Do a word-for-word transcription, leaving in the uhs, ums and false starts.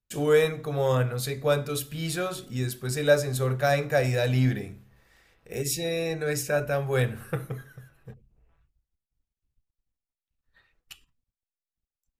Suben como a no sé cuántos pisos y después el ascensor cae en caída libre. Ese no está tan bueno.